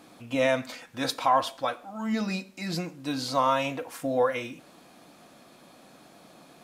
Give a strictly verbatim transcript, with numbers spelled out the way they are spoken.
Again, this power supply really isn't designed for a